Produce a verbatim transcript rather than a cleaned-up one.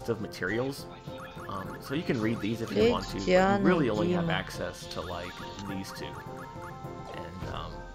of materials. Um, so you can read these if you want to, but you really only have access to like these two. And um,